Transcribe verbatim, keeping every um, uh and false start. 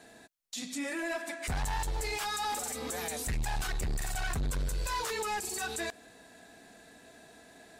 You didn't have to cut me off. Like that. I could never know we was nothing.